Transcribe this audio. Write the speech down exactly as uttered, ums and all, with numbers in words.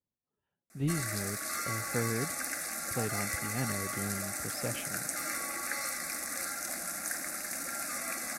These notes are heard played on piano during processions.